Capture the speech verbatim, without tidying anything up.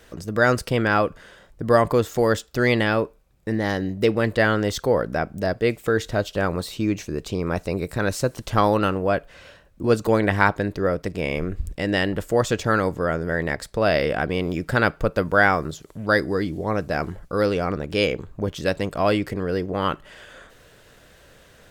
The Browns came out, the Broncos forced three and out, and then they went down and they scored. That that big first touchdown was huge for the team. I think it kind of set the tone on what was going to happen throughout the game. And then to force a turnover on the very next play, I mean, you kind of put the Browns right where you wanted them early on in the game, which is, I think, all you can really want.